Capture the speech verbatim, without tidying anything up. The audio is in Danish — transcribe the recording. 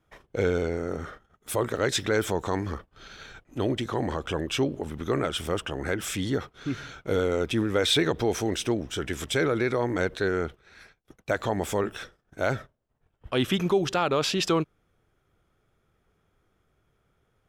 Øh, folk er rigtig glade for at komme her. Nogle de kommer her klokken to, og vi begynder altså først klokken halv fire. Hmm. Øh, de vil være sikre på at få en stol, så det fortæller lidt om, at øh, der kommer folk. Ja. Og I fik en god start også sidste onsdag.